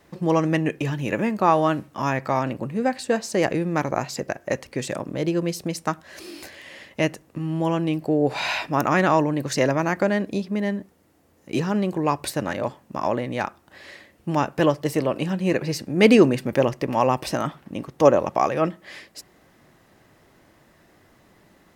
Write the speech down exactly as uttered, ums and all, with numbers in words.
Mulla on mennyt ihan hirveän kauan aikaa niin kuin hyväksyä se ja ymmärtää sitä, että kyse on mediumismista. Että mulla on niin kuin, mä oon aina ollut niin kuin selvänäköinen ihminen. Ihan niin kuin lapsena jo mä olin ja mä pelotti silloin ihan hirveä, siis mediumismi pelotti mua lapsena niin kuin todella paljon.